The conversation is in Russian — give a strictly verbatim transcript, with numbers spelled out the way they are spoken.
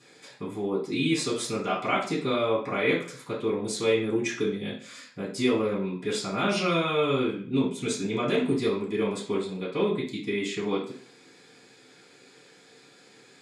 Вот. И, собственно, да, практика, проект, в котором мы своими ручками делаем персонажа, ну, в смысле, не модельку делаем, мы берем, используем готовые какие-то вещи, вот.